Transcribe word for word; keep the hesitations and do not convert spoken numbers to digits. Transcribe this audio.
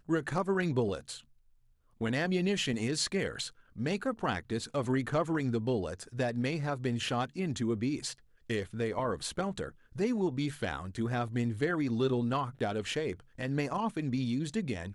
Recovering bullets. When ammunition is scarce, make a practice of recovering the bullets that may have been shot into a beast. If they are of spelter, they will be found to have been very little knocked out of shape and may often be used again